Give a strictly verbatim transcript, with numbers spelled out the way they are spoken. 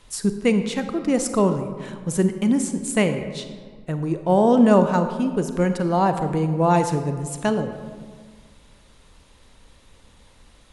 Tsut'ing Chekodiascoli was an innocent sage, and we all know how he was burnt alive for being wiser than his fellow.